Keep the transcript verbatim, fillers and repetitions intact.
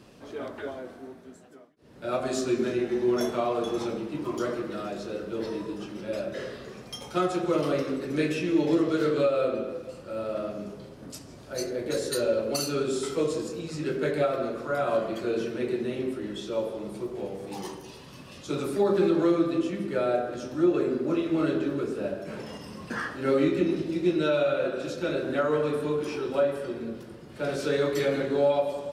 Obviously, many of you going to colleges, I mean, people recognize that ability that you have. Consequently, it makes you a little bit of a, um, I, I guess, uh, one of those folks that's easy to pick out in the crowd because you make a name for yourself on the football field. So the fork in the road that you've got is really, what do you want to do with that? You know, you can, you can uh, just kind of narrowly focus your life and kind of say, okay, I'm going to go off